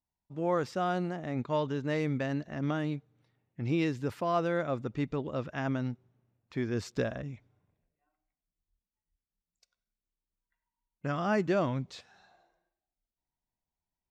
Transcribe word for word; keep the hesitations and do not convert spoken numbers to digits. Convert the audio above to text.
bore a son and called his name Ben-Ammi, and he is the father of the people of Ammon to this day. Now I don't